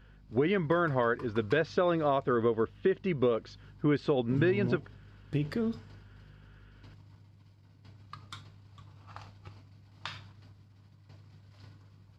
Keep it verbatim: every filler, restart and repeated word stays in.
William Bernhardt is the best-selling author of over fifty books who has sold millions of... Piku?